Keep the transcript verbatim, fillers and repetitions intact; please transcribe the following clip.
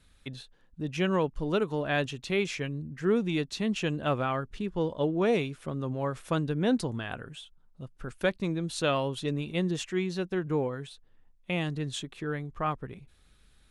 The general political agitation drew the attention of our people away from the more fundamental matters of perfecting themselves in the industries at their doors and in securing property.